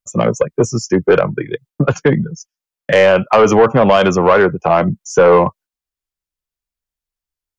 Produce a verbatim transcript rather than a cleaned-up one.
And I was like, this is stupid. I'm leaving. I'm not doing this. And I was working online as a writer at the time. So